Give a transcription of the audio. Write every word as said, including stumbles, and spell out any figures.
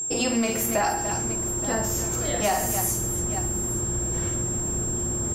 You mixed up. Yes. Yes. Yes.